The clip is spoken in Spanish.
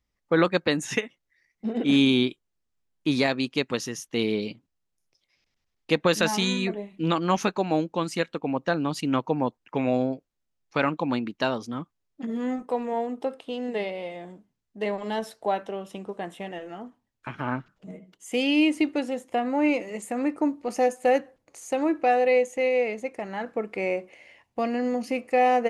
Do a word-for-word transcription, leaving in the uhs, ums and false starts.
fue lo que pensé. Y, y ya vi que pues este, que pues No, así hombre. no, no fue como un concierto como tal, ¿no? Sino como, como fueron como invitados, ¿no? Ujú, como un toquín de, de unas cuatro o cinco canciones, ¿no? Ajá. Sí, sí, pues está muy, está muy, com- o sea, está, está muy padre ese, ese canal porque ponen música